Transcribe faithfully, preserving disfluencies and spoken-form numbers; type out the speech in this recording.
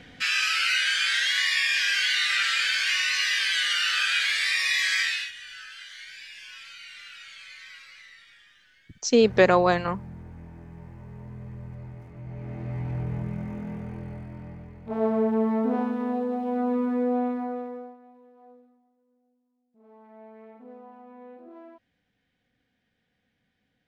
Sí, pero bueno.